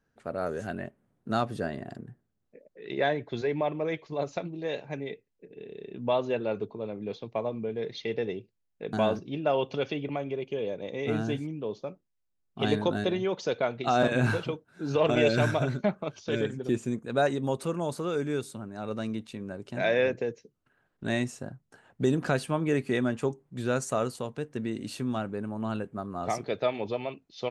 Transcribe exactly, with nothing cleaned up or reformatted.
var abi hani ne yapacaksın yani? Yani Kuzey Marmara'yı kullansan bile hani e, bazı yerlerde kullanabiliyorsun falan, böyle şeyde değil. E, Ha, bazı illa o trafiğe girmen gerekiyor yani. E, en ha, zengin de olsan, aynen helikopterin aynen. yoksa kanka Aynen. İstanbul'da çok zor bir yaşam var. Aynen. Onu Evet söyleyebilirim. kesinlikle. Ben motorun olsa da ölüyorsun hani aradan geçeyim derken. Evet, evet. Neyse. Benim kaçmam gerekiyor. Hemen çok güzel sarı sohbet de bir işim var benim onu halletmem lazım. Kanka tamam, o zaman